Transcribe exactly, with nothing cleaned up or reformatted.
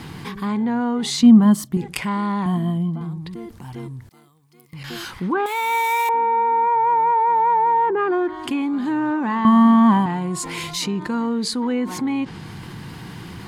I know she must be kind. When I look in her eyes, she goes with me